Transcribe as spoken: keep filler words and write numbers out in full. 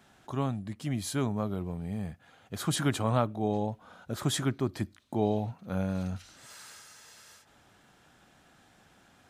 그런 느낌이 있어요. 음악 앨범이. 소식을 전하고 소식을 또 듣고 에.